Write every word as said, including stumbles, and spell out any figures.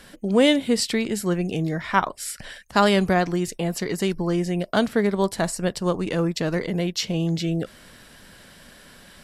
when history is living in your house. Kalyann Bradley's answer is a blazing, unforgettable testament to what we owe each other in a changing